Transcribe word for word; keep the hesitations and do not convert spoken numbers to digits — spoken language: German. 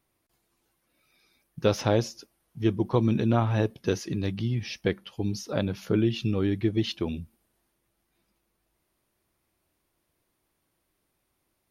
Das heißt, wir bekommen innerhalb des Energiespektrums eine völlig neue Gewichtung.